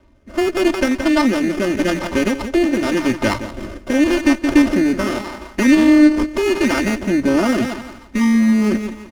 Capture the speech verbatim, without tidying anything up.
성실했던 탐방 영상 이란 주제로 스테이지 나눠볼게요. 오늘의 토픽은 오늘 스테이지 나눌 텐데요. 음,